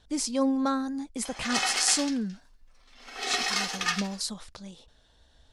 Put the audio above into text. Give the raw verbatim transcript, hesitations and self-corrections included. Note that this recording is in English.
This young man is the Count's son, she added more softly.